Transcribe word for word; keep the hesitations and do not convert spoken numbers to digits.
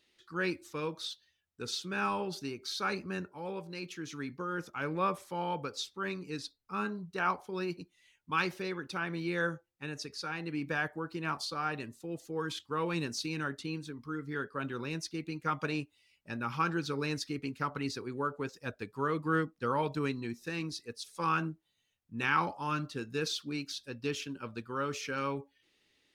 great, folks. The smells, the excitement, all of nature's rebirth. I love fall, but spring is undoubtedly my favorite time of year, and it's exciting to be back working outside in full force, growing and seeing our teams improve here at Grunder Landscaping Company and the hundreds of landscaping companies that we work with at the Grow Group. They're all doing new things. It's fun. Now on to this week's edition of the Grow Show.